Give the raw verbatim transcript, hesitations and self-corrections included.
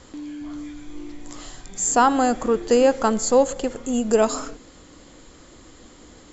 самые крутые концовки в играх